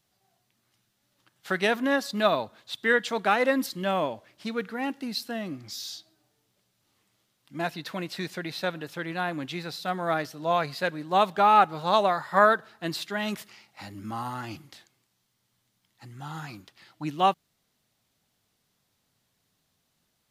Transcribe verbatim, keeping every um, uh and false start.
Forgiveness? No. Spiritual guidance? No. He would grant these things. Matthew twenty-two, thirty-seven to thirty-nine, when Jesus summarized the law, he said, we love God with all our heart and strength and mind. And mind. We love